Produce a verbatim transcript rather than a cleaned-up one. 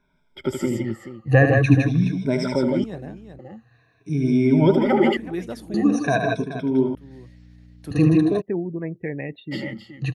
Tipo assim, Drive to Be na escolinha, né? E o outro realmente duas, cara. Tu, tu, tu tem muito conteúdo na internet de